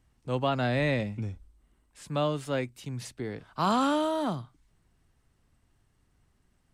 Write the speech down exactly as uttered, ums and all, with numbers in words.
너바나의 네. Smells Like Teen Spirit. 아